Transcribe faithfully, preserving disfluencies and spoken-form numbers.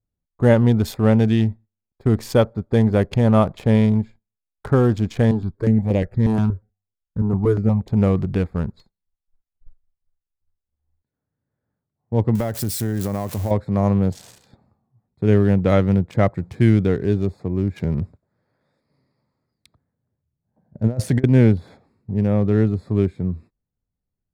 Grant me the serenity to accept the things I cannot change, courage to change the things that I can, and the wisdom to know the difference. Welcome back to the series on Alcoholics Anonymous. Today we're going to dive into chapter two, There is a Solution. And that's the good news. You know, there is a solution.